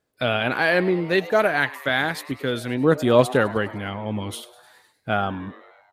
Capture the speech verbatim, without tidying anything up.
Uh, and I, I mean, they've got to act fast because, I mean, we're at the All-Star break now almost. Um,